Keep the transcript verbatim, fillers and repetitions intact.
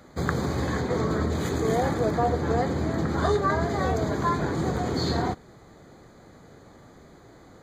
bread.